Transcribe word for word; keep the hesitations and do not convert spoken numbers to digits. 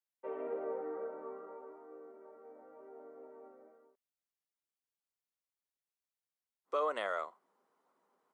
Bow and arrow.